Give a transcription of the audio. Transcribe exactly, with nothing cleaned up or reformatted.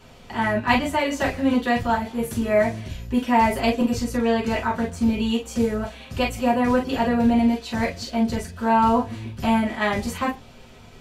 Um, I decided to start coming to Joyful Life this year because I think it's just a really good opportunity to get together with the other women in the church and just grow and um, just have